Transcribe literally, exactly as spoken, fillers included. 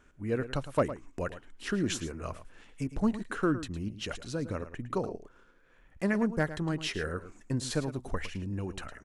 We had a tough fight, but, curiously enough, a point occurred to me just as I got up to go, and I went back to my chair and settled the question in no time.